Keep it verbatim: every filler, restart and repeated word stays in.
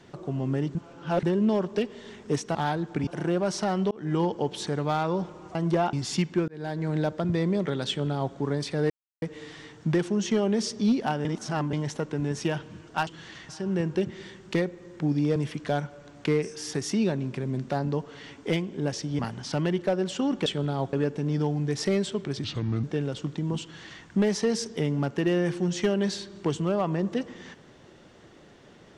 como América del Norte está al rebasando lo observado ya al principio del año en la pandemia en relación a ocurrencia de defunciones y además en esta tendencia ascendente que pudiera significar que se sigan incrementando en las siguientes semanas. América del Sur, que había tenido un descenso precisamente en los últimos meses en materia de defunciones, pues nuevamente